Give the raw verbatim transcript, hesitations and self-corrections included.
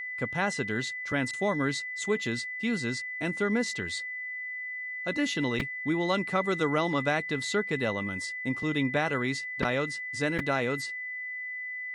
capacitors, transformers, switches, fuses, and thermistors. Additionally, we will uncover the realm of active circuit elements, including batteries, diodes, Zener diodes,